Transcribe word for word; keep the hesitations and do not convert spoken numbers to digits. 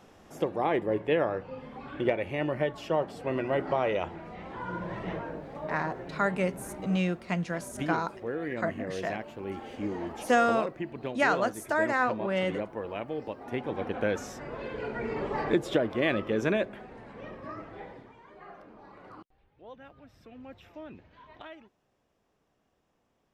It's the ride right there. You got a hammerhead shark swimming right by you. At Target's new Kendra Scott the aquarium partnership. Here is actually huge. So a lot of people don't yeah, let's start out with the upper level, but take a look at this. It's gigantic, isn't it? Well, that was so much fun. I